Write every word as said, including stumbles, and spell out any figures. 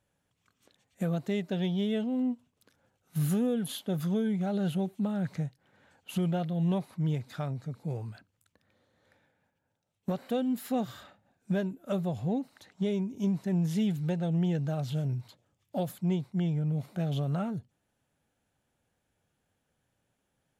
En wat deed de regering? Vuils te vroeg alles opmaken, zodat er nog meer kranken komen. Wat dünfer, wenn überhaupt geen intensiv beter meer da sind, of niet meer genoeg personaal.